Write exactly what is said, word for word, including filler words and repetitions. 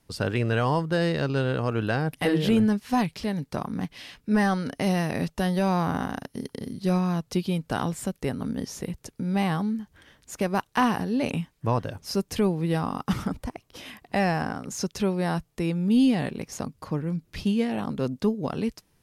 Och så här, rinner det av dig eller har du lärt dig? Det rinner eller? verkligen inte av mig. Men eh, utan jag, jag tycker inte alls att det är något mysigt. Men ska jag vara ärlig. Vad det? Så tror jag, tack. Eh, så tror jag att det är mer liksom korrumperande och dåligt